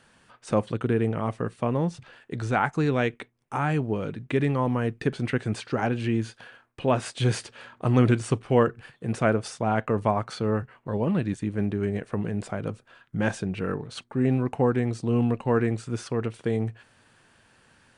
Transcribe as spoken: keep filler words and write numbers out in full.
self-liquidating offer funnels exactly like I would, getting all my tips and tricks and strategies plus just unlimited support inside of Slack or Voxer, or one lady's even doing it from inside of Messenger, screen recordings, Loom recordings, this sort of thing.